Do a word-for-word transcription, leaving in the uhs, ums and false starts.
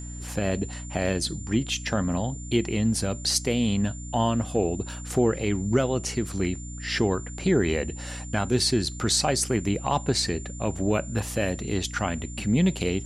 Fed has reached terminal, it ends up staying on hold for a relatively short period. Now, this is precisely the opposite of what the Fed is trying to communicate